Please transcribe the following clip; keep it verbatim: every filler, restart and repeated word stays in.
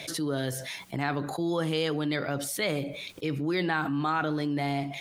to us and have a cool head when they're upset if we're not modeling that